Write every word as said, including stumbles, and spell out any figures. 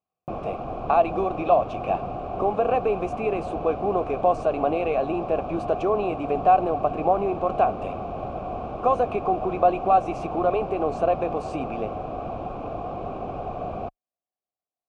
A rigor di logica, converrebbe investire su qualcuno che possa rimanere all'Inter più stagioni e diventarne un patrimonio importante. Cosa che con Koulibaly quasi sicuramente non sarebbe possibile.